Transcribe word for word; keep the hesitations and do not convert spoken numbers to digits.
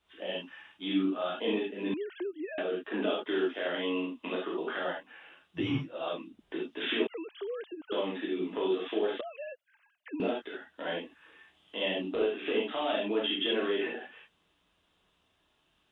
and you uh, in, in, in have a conductor carrying electrical current. The um, the, the field is going to impose a force on that conductor, right? And but at the same time, once you generate